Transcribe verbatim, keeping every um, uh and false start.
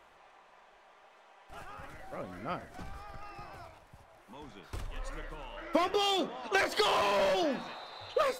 Bro, not. Moses gets the call. Fumble! Let's go! Let's